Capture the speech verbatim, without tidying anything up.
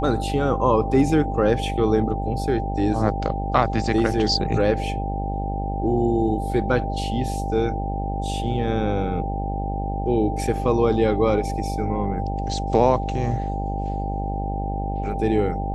Mano, tinha, ó, o Tasercraft, que eu lembro com certeza. Ah, tá. Ah, Tasercraft, eu sei. Tasercraft. O Fê Batista. Tinha. Pô, o que você falou ali agora, esqueci o nome. Spock. Anterior.